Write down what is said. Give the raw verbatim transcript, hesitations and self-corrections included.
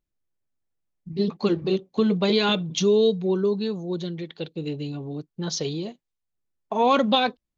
बिल्कुल बिल्कुल भाई, आप जो बोलोगे वो जनरेट करके दे देगा, वो इतना सही है। और बाकी